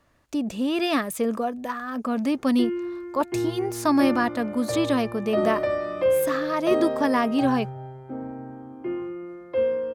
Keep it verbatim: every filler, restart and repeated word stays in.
ती धेरै हासिल गर्दागर्दै पनि कठिन समयबाट गुज्रिरहेको देख्दा साह्रै दुःख लागिरहेको।